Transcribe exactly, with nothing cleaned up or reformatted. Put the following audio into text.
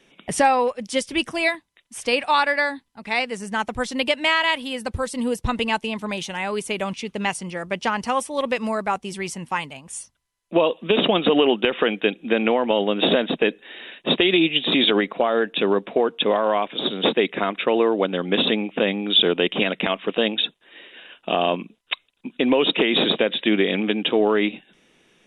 So just to be clear, state auditor, okay, this is not the person to get mad at. He is the person who is pumping out the information. I always say don't shoot the messenger. But, John, tell us a little bit more about these recent findings. Well, this one's a little different than, than normal in the sense that state agencies are required to report to our office and state comptroller when they're missing things or they can't account for things. Um, in most cases, that's due to inventory